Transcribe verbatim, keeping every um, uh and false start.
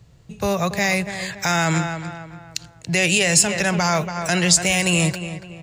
people, okay? Um, there, yeah, something about understanding and